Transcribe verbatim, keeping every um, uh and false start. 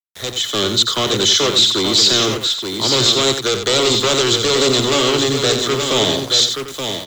Hedge funds caught in the short squeeze sound almost like the Bailey Brothers building and loan in Bedford Falls.